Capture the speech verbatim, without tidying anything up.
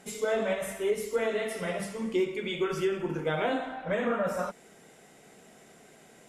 square minus k square x minus two k cube equal zero னு கொடுத்திருக்காங்க. நம்ம என்ன பண்ணனும்?